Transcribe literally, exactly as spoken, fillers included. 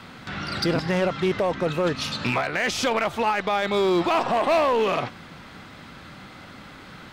Hirap na hirap dito, Converge. Malesio with a flyby move. Oh, ho, ho.